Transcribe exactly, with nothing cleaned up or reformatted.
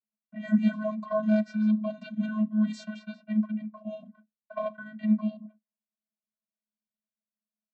We forget rock climax is abundant mineral resources including coal, copper, and gold.